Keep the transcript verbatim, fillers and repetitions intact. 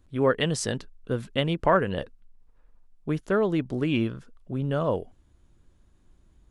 you are innocent of any part in it. We thoroughly believe we know.